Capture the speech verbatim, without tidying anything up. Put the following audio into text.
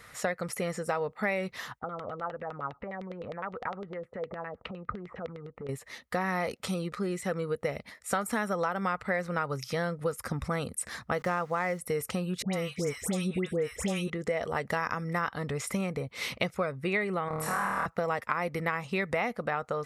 circumstances, I would pray um, a lot about my family, and I would I would just say, God, can you please help me with this? God, can you please help me with that? Sometimes a lot of my prayers when I was young was complaints. Like, God, why is this? Can you change this? Can you do this? Can you do that? Like, God, I'm not understanding. And for a very long time, I felt like I did not hear back about those